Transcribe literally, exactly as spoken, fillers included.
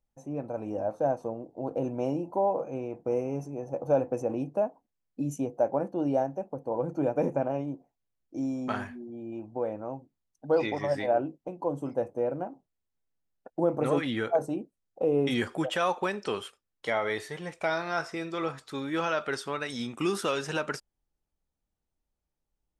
Sí, en realidad, o sea, son u- el médico, eh, pues, y ese- o sea, el especialista, y si está con estudiantes, pues todos los estudiantes están ahí. Y, Ah, y bueno, bueno, sí, por lo sí, sí. general, en consulta externa o en No, y procedimientos yo, así, y yo he es, escuchado cuentos que a veces le están haciendo los estudios a la persona y incluso a veces la persona